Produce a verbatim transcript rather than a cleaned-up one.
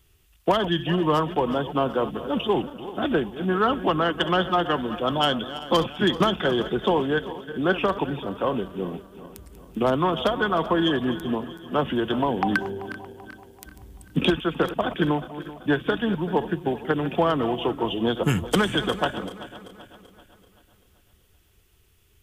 Why did you run for national government? That's all. I didn't. And you ran for national government and I or see, Nanka, so yet, electoral commission counted. But I know Saturday I for you need to know, not for the money. It's just a party, no. There's a certain group of people, Penumquan, also causing it. And it's just a party.